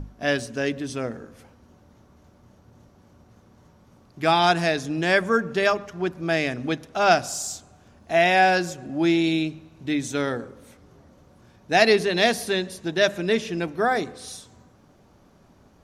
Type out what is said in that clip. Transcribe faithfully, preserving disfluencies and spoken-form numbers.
as they deserve. God has never dealt with man, with us, as we deserve. That is, in essence, the definition of grace.